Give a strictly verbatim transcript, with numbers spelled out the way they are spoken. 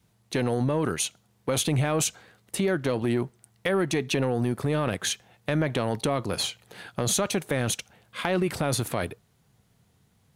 General Motors, Westinghouse, T R W, Aerojet General Nucleonics, and McDonnell Douglas, on such advanced, highly classified